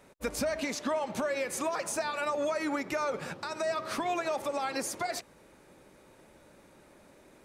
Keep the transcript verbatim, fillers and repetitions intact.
The Turkish Grand Prix, it's lights out and away we go, and they are crawling off the line, especially